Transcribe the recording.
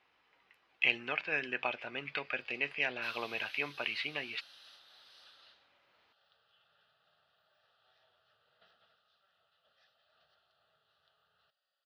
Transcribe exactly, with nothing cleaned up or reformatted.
El norte del departamento pertenece a la aglomeración parisina y está